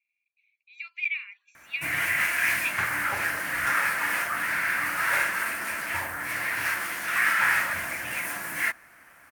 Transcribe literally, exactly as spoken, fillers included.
Gli operai si